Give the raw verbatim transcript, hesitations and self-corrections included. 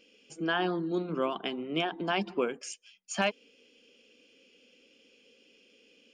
Niall Munro and Nightworks cited